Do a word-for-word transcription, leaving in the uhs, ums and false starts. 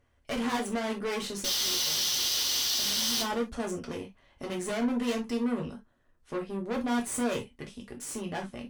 It has my gracious approval. He nodded pleasantly, and examined the empty room, for he would not say that he could see nothing.